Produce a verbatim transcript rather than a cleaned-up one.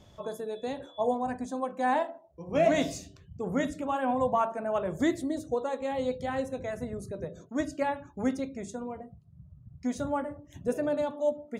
कैसे देते हैं, और वो हमारा क्वेश्चन वर्ड क्या है, विच। तो विच के बारे में हम लोग बात करने वाले हैं। विच मीन्स होता क्या है, ये क्या है, इसका कैसे यूज करते हैं। विच क्या है, विच एक क्वेश्चन वर्ड है, क्वेश्चन वर्ड है। जैसे मैंने आपको